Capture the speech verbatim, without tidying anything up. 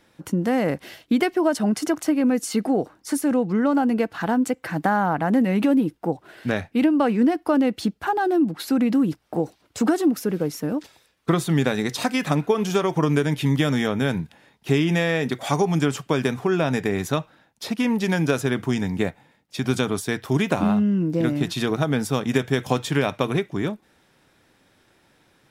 같은데 이 대표가 정치적 책임을 지고 스스로 물러나는 게 바람직하다라는 의견이 있고 네. 이른바 윤핵관을 비판하는 목소리도 있고 두 가지 목소리가 있어요? 그렇습니다. 이게 차기 당권 주자로 거론되는 김기현 의원은 개인의 이제 과거 문제로 촉발된 혼란에 대해서 책임지는 자세를 보이는 게 지도자로서의 도리다. 음, 네. 이렇게 지적을 하면서 이 대표의 거취를 압박을 했고요.